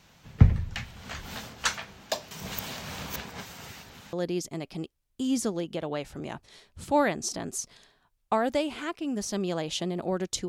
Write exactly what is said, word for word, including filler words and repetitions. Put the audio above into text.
And it can easily get away from you. For instance, are they hacking the simulation in order to